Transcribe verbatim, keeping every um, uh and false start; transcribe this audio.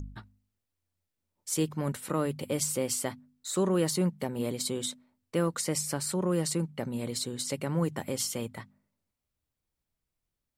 Sigmund Freud esseessä Suru ja synkkämielisyys, teoksessa Suru ja synkkämielisyys sekä muita esseitä.